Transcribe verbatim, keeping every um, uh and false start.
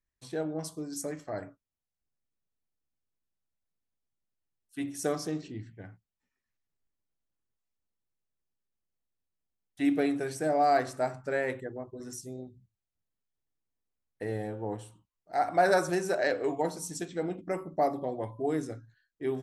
assisti algumas coisas de sci-fi. Ficção científica. Tipo Interestelar, Star Trek, alguma coisa assim. É, eu gosto. Ah, mas às vezes é, eu gosto assim, se eu estiver muito preocupado com alguma coisa, eu